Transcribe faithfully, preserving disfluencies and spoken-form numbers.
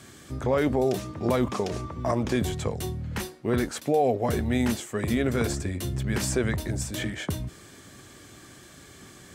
Global, local and digital. We'll explore what it means for a university to be a civic institution.